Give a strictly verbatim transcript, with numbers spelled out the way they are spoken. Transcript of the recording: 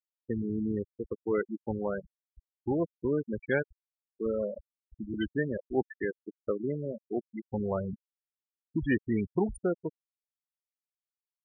тем не менее, что такое ай эф онлайн? То стоит начать с изучения общее представление об ай эф онлайн. Тут есть и инструкция,